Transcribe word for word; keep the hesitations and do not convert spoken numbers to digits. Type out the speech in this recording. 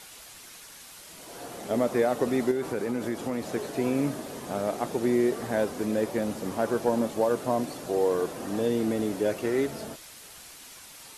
I'm at the Aquabee booth at Energy twenty sixteen. Uh, Aquabee has been making some high-performance water pumps for many, many decades.